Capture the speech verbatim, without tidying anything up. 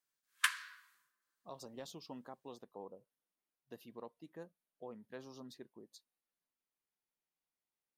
Els enllaços són cables de coure, de fibra òptica o impresos en circuits.